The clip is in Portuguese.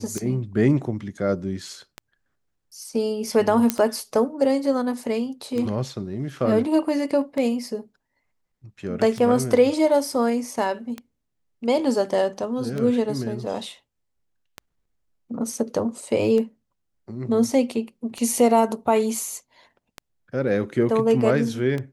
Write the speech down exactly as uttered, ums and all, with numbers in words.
Bem, assim. bem complicado isso. Sim, isso vai dar um Nossa, reflexo tão grande lá na frente. nossa, nem me É a fale. única coisa que eu penso. Pior é que Daqui a vai umas mesmo. três gerações, sabe? Menos até, até umas É, eu duas acho que gerações, eu menos. acho. Nossa, tão feio. Não Uhum. sei que, o que será do país Cara, é o que é o tão que tu mais legaliz... vê.